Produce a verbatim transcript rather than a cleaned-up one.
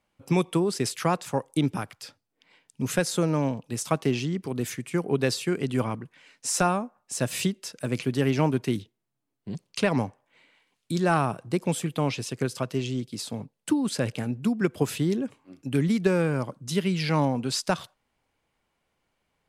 Notre motto, c'est Strat for Impact. Nous façonnons des stratégies pour des futurs audacieux et durables. Ça, ça fit avec le dirigeant de T I. Mmh. Clairement. Il a des consultants chez Circle Strategy qui sont tous avec un double profil de leaders, dirigeants, de start